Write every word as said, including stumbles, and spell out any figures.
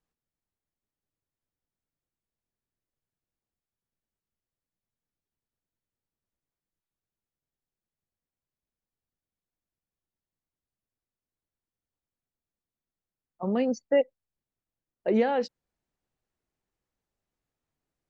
Ama işte ya